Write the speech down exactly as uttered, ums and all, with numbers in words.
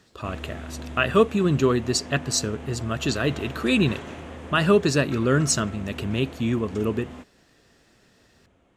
podcast. I hope you enjoyed this episode as much as I did creating it. My hope is that you learned something that can make you a little bit